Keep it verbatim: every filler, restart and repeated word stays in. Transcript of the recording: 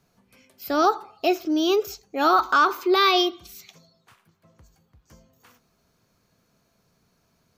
So it means row of lights.